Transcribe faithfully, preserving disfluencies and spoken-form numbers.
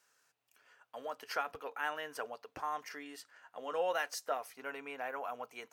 I want the tropical islands. I want the palm trees. I want all that stuff. You know what I mean? I don't. I want the